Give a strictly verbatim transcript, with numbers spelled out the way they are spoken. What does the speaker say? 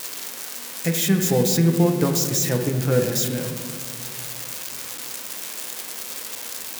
Action for Singapore Dogs is helping her as well.